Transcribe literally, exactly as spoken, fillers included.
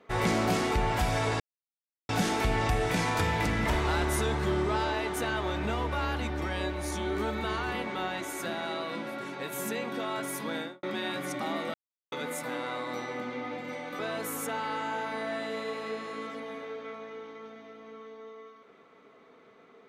Sink or swim, it's all over town. Beside